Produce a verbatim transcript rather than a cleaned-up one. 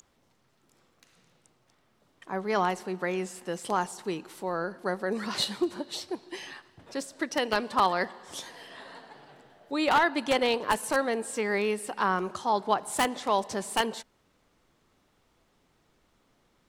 I realize we raised this last week for Reverend Rajambush. Just pretend I'm taller. We are beginning a sermon series um, called What's Central to Central.